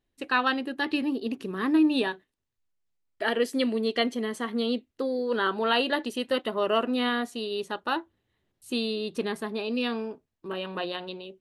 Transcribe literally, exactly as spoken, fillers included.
si kawan itu tadi nih, ini gimana ini ya? Harus menyembunyikan jenazahnya itu. Nah, mulailah di situ ada horornya si siapa? Si jenazahnya ini yang bayang-bayangin itu.